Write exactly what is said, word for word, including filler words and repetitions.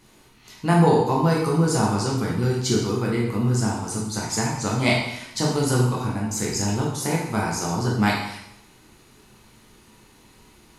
Nam Bộ có mây, có mưa rào và dông vài nơi, chiều tối và đêm có mưa rào và dông rải rác, gió nhẹ. Trong cơn dông có khả năng xảy ra lốc sét và gió giật mạnh.